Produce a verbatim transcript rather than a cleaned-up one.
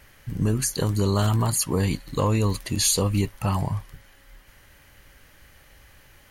Most of the Lamas were loyal to Soviet power.